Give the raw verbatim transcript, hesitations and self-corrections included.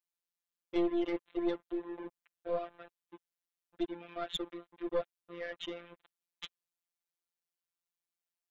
biri mu maaso g'eggwanga lya Kyenvu.